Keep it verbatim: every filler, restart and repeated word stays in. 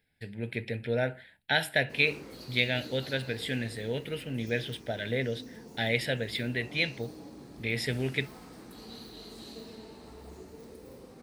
el bloque temporal, hasta que llegan otras versiones de otros universos paralelos a esa versión de tiempo de ese bloque